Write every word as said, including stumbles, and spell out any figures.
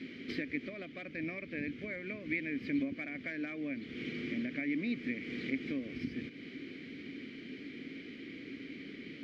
O sea que toda la parte norte del pueblo viene a desembocar acá el agua en, en la calle Mitre. Esto se